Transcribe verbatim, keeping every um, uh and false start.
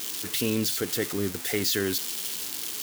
teams, particularly the Pacers.